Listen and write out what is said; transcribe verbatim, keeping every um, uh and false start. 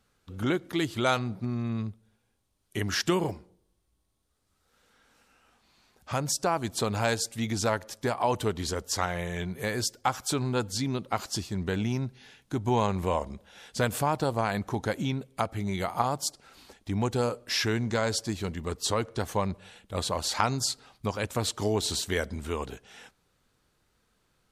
glücklich landen im Sturm. Hans Davidson heißt, wie gesagt, der Autor dieser Zeilen. Er ist achtzehnhundertsiebenundachtzig in Berlin geboren worden. Sein Vater war ein kokainabhängiger Arzt, die Mutter schöngeistig und überzeugt davon, dass aus Hans noch etwas Großes werden würde.